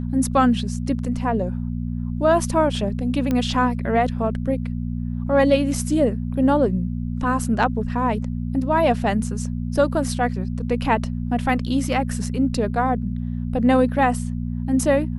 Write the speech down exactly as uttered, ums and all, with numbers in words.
and sponges dipped in tallow. Worse torture than giving a shark a red-hot brick, or a lady seal crinoline fastened up with hide, and wire fences so constructed that the cat might find easy access into a garden, but no egress, and so